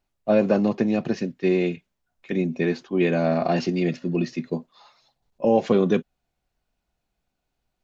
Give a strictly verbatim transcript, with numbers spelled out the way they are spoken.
La verdad no tenía presente que el Inter estuviera a ese nivel futbolístico. O fue un